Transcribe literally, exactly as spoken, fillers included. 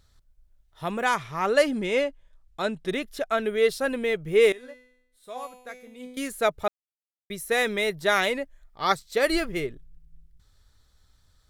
हमरा हालहिमे अंतरिक्ष अन्वेषणमे भेल सभ तकनीकी सफलताक विषयमे जानि आश्चर्य भेल।